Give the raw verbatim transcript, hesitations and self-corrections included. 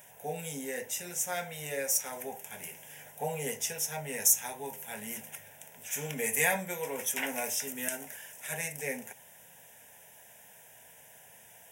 공이 칠삼이 사구팔일 공이 칠삼이 사구팔일 주 메디안벽으로 주문하시면 할인된